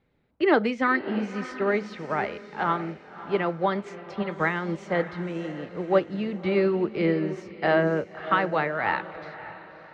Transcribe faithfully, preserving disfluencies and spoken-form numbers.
You know, these aren't easy stories to write. Um, you know, once Tina Brown said to me, what you do is a high wire act.